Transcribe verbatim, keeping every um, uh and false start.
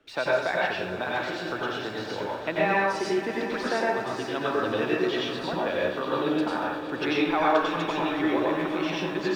Satisfaction, the mattress purchased in store. And now, save fifty percent on Sleep Number limited edition smart bed for a limited time. For J D Power twenty twenty-three or information, visit